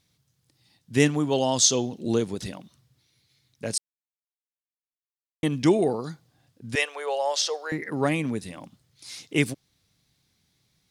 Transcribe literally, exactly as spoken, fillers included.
then we will also live with him. That's endure, then we will also re- reign with him. If